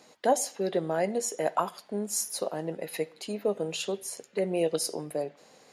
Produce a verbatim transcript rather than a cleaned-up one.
Das würde meines Erachtens zu einem effektiveren Schutz der Meeresumwelt.